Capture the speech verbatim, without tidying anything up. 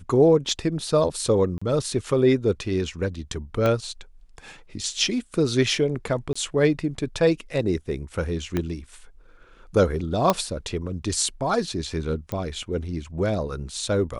gorged himself so unmercifully that he is ready to burst, his chief physician can persuade him to take anything for his relief, though he laughs at him and despises his advice when he is well and sober.